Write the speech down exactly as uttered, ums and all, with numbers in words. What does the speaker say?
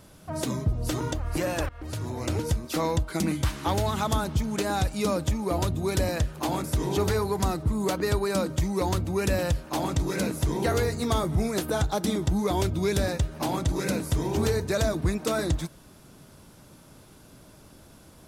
Yeah. Choke me. I want have my Jew there, your Jew, I want to do it. I want to show you my crew, I be with your Jew, I want to do it. I want to do it so. Carry in my room and start acting rude, I want to do it. I want to do it so. Do it till winter and